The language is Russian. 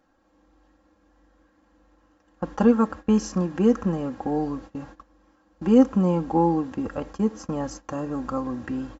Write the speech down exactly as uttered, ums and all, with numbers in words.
Отрывок песни «Бедные голуби». Бедные голуби, отец не оставил голубей.